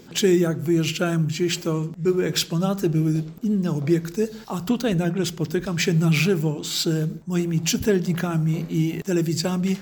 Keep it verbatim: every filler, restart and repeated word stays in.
Czy jak wyjeżdżałem gdzieś, to były eksponaty, były inne obiekty, a tutaj nagle spotykam się na żywo z moimi czytelnikami i telewidzami.